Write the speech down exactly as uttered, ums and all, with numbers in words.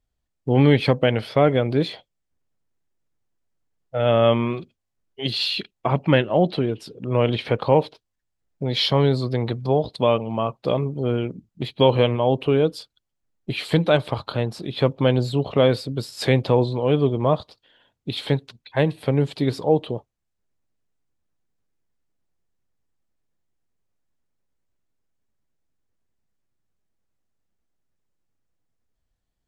Romeo, ich habe eine Frage an dich. Ähm, Ich habe mein Auto jetzt neulich verkauft und ich schaue mir so den Gebrauchtwagenmarkt an, weil ich brauche ja ein Auto jetzt. Ich finde einfach keins. Ich habe meine Suchleiste bis zehntausend Euro gemacht. Ich finde kein vernünftiges Auto.